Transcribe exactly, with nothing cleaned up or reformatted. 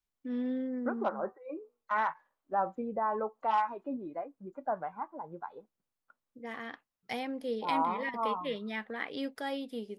rất là Ừm. nổi tiếng. À, là Vida Loca hay cái gì đấy, vì cái tên bài hát là như vậy á. Dạ, em thì em thấy là cái Đó. thể nhạc loại u ca thì